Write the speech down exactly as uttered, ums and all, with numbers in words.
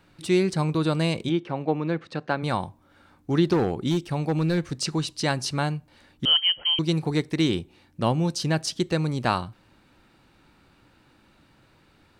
일주일 정도 전에 이 경고문을 붙였다며 우리도 이 경고문을 붙이고 싶지 않지만 외국인 고객들이 너무 지나치기 때문이다.